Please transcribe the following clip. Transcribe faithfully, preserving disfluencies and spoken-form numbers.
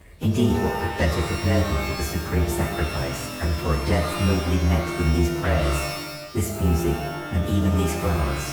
Indeed, what could better prepare them for the supreme sacrifice, and for a death nobly met than these prayers, this music, and even these flowers?